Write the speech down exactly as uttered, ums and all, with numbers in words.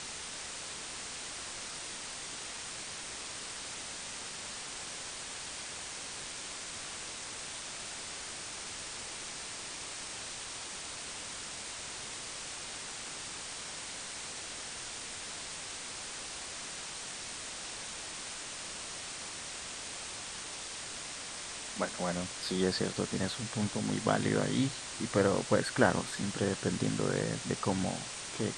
Bueno, bueno, sí es cierto, tienes un punto muy válido ahí, y pero pues claro, siempre dependiendo de, de cómo, qué,